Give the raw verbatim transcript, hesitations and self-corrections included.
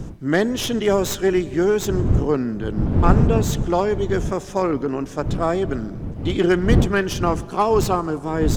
Menschen, die aus religiösen Gründen Andersgläubige verfolgen und vertreiben, die ihre Mitmenschen auf grausame Weise